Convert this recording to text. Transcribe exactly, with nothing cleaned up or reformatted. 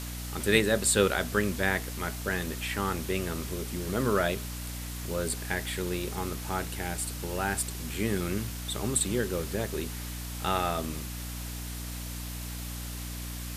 On today's episode, I bring back my friend Sean Bingham, who, if you remember right, was actually on the podcast last June, so almost a year ago exactly, um,